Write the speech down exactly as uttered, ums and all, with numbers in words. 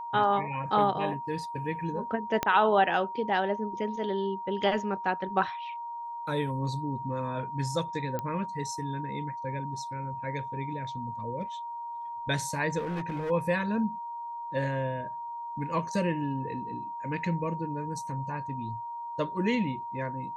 اه عارفة اه البتاع اللي اه. بتلبس في الرجل ده؟ ممكن تتعور او كده، او لازم تنزل ال- بالجزمة بتاعة البحر. ايوه مظبوط، ما بالظبط كده، فاهمة؟ تحس ان انا ايه، محتاج البس فعلا حاجة في رجلي عشان ما اتعورش. بس عايز اقول لك اللي هو فعلا آه من اكتر ال ال الاماكن برضو اللي انا استمتعت بيها. طب قولي لي يعني،